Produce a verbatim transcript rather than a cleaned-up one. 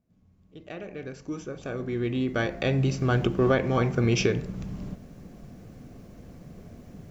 It added that the school's website will be ready by end this month to provide more information